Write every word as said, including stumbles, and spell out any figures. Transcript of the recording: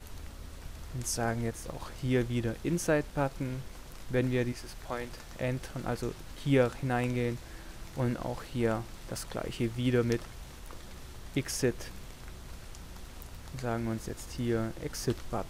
und sagen jetzt auch hier wieder Inside Button, wenn wir dieses Point entern, also hier hineingehen, und auch hier das gleiche wieder mit Exit. Wir sagen uns jetzt hier Exit Button.